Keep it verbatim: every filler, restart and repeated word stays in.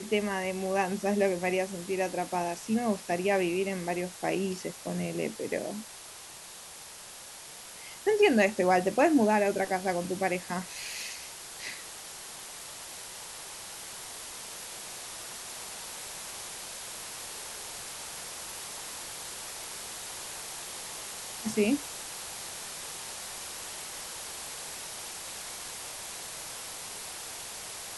tema de mudanza es lo que me haría sentir atrapada. Sí me gustaría vivir en varios países, ponele, pero... No entiendo esto igual, te puedes mudar a otra casa con tu pareja. ¿Sí?